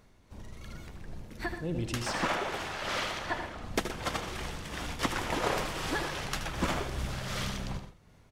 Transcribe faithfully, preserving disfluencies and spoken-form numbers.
Hey, B Ts.